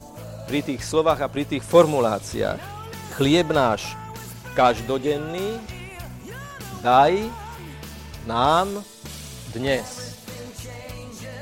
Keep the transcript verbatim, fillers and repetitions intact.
pri tých slovách a pri tých formuláciách. Chlieb náš každodenný daj nám dnes.